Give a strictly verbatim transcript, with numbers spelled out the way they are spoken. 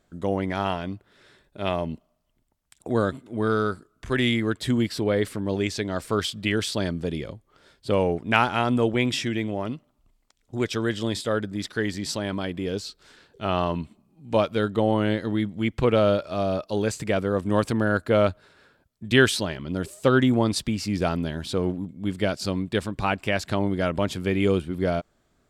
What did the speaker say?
going on. Um, we're we're pretty we're two weeks away from releasing our first Deer Slam video. So not on the wing shooting one, which originally started these crazy slam ideas. Um, but they're going, we, we put a, a, a list together of North America deer slam, and there are thirty-one species on there. So we've got some different podcasts coming. We got a bunch of videos. We've got